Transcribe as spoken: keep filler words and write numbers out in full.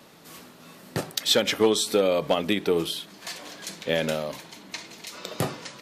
Central Coast uh, Banditos, and uh,